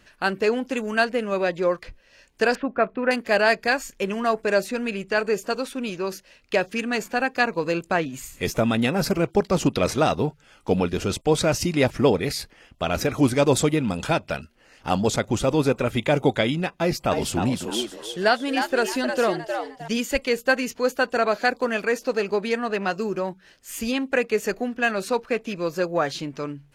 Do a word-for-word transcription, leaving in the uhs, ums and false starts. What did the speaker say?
ante un tribunal de Nueva York, tras su captura en Caracas en una operación militar de Estados Unidos que afirma estar a cargo del país. Esta mañana se reporta su traslado, como el de su esposa Cilia Flores, para ser juzgados hoy en Manhattan, ambos acusados de traficar cocaína a Estados Unidos. La administración Trump dice que está dispuesta a trabajar con el resto del gobierno de Maduro siempre que se cumplan los objetivos de Washington.